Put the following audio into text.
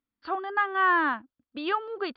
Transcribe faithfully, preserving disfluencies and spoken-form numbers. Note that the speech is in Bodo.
सावनो नाङा। बेयाव मुगै